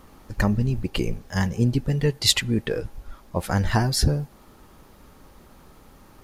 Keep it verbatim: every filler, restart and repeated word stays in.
The company became an independent distributor of Anheuser-Busch